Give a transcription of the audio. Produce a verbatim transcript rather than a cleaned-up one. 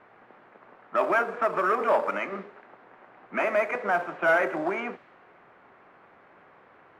The width of the root opening may make it necessary to weave